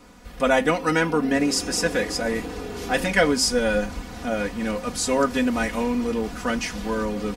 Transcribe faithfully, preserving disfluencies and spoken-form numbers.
but I don't remember many specifics. I, I think I was, uh, uh, you know, absorbed into my own little crunch world of